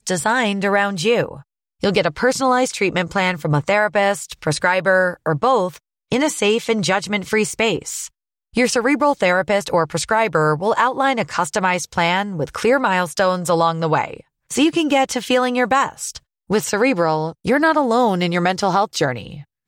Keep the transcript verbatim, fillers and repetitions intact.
designed around you. You'll get a personalized treatment plan from a therapist, prescriber, or both in a safe and judgment-free space. Your Cerebral therapist or prescriber will outline a customized plan with clear milestones along the way, so you can get to feeling your best. With Cerebral, you're not alone in your mental health journey.